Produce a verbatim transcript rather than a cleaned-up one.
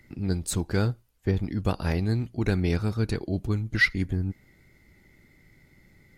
Zucker werden über einen oder mehrere der oben beschriebenen